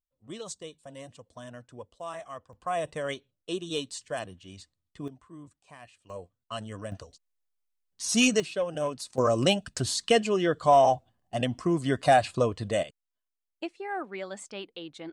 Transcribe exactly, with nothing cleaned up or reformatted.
real estate financial planner to apply our proprietary eighty-eight strategies to improve cash flow on your rentals. See the show notes for a link to schedule your call and improve your cash flow today. If you're a real estate agent